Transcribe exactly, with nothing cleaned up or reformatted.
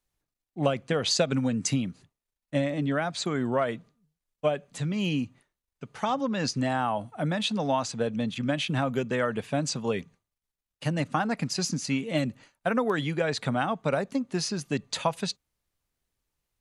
like they're a seven-win team. And you're absolutely right. But to me, the problem is now, I mentioned the loss of Edmonds. You mentioned how good they are defensively. Can they find that consistency? And I don't know where you guys come out, but I think this is the toughest